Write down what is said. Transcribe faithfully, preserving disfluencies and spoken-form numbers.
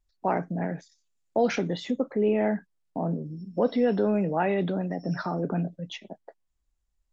partners all should be super clear on what you're doing, why you're doing that, and how you're going to achieve it.